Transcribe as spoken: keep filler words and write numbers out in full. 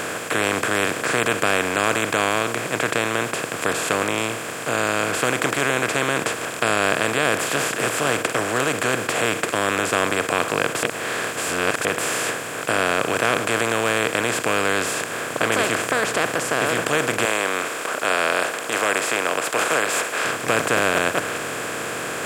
game created by Naughty Dog Entertainment for Sony, uh, Sony Computer Entertainment. Uh, and yeah, it's just, it's like a really good take on the zombie apocalypse. It's, uh, without giving away any spoilers, I mean, it's like if you, first episode. If you played the game, uh, you've already seen all the spoilers. But, uh,